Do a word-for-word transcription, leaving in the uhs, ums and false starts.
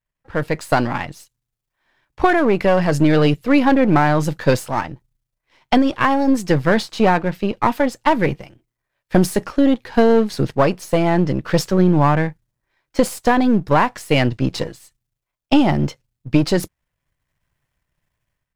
perfect sunrise. Puerto Rico has nearly three hundred miles of coastline, and the island's diverse geography offers everything from secluded coves with white sand and crystalline water to stunning black sand beaches and beaches